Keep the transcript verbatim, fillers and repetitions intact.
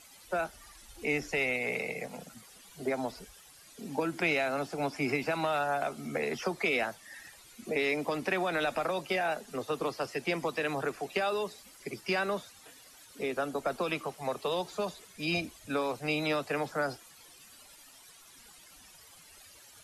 es, eh, digamos, golpea, no sé cómo se dice, se llama, eh, choquea. Eh, encontré, bueno, en la parroquia, nosotros hace tiempo tenemos refugiados cristianos, eh, tanto católicos como ortodoxos, y los niños tenemos unas